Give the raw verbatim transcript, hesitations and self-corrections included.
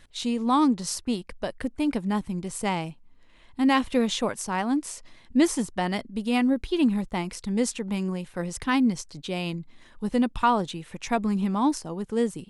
She longed to speak, but could think of nothing to say. And after a short silence, Missus Bennet began repeating her thanks to Mister Bingley for his kindness to Jane, with an apology for troubling him also with Lizzie.